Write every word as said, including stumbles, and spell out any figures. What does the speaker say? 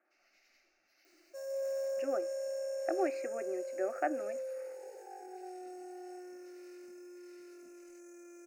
Джой, с тобой сегодня у тебя выходной.